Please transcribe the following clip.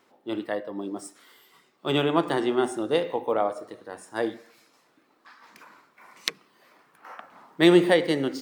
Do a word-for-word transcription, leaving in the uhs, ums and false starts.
祈りたいと思います。お祈りを持って始めますので、心を合わせてください。恵み深い天の父